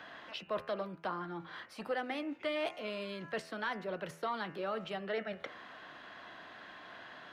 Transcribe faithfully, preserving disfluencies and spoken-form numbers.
ci porta lontano. Sicuramente eh, il personaggio, la persona che oggi andremo a